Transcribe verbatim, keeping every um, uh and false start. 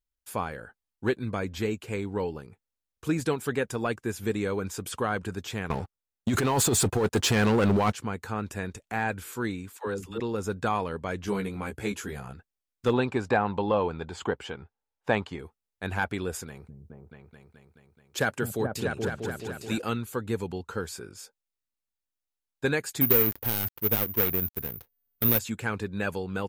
Fire, written by J K Rowling. Please don't forget to like this video and subscribe to the channel. You can also support the channel and watch my content ad-free for as little as a dollar by joining my Patreon. The link is down below in the description. Thank you, and happy listening. Chapter fourteen, The Unforgivable Curses. The next two days passed without great incident, unless you counted Neville melting